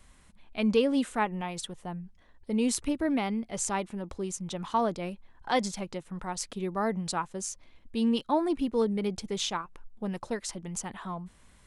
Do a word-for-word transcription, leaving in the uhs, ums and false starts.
and daily fraternized with them. The newspaper men, aside from the police and Jim Holliday, a detective from Prosecutor Barden's office, being the only people admitted to the shop when the clerks had been sent home.